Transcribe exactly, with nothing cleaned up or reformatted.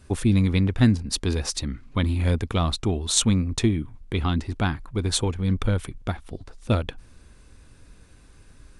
A feeling of independence possessed him when he heard the glass doors swing to behind his back with a sort of imperfect baffled thud.